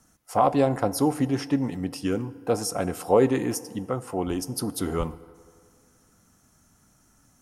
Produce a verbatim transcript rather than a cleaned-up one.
Fabian kann so viele Stimmen imitieren, dass es eine Freude ist, ihm beim Vorlesen zuzuhören.